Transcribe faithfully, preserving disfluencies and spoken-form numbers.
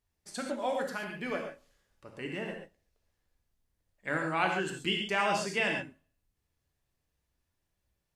It took them overtime to do it, but they did it. Aaron Rodgers beat Dallas again.